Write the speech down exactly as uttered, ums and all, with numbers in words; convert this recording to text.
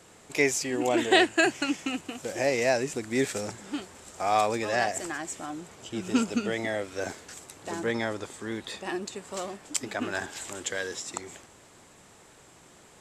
In case you're wondering. But hey, yeah, these look beautiful. Oh, look at oh, that. That's a nice one. Keith is the bringer of the, the bringer of the fruit. Bountiful. I think I'm gonna, I'm gonna try this too.